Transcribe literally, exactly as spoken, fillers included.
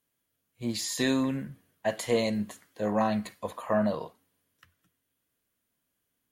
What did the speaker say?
He soon attained the rank of colonel.